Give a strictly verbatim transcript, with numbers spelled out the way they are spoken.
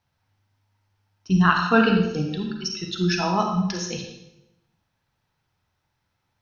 Die nachfolgende Sendung ist für Zuschauer unter sechzehn.